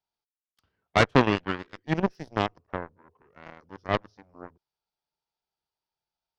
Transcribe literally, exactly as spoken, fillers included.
I totally agree. And even if she's not the power broker, uh, there's obviously more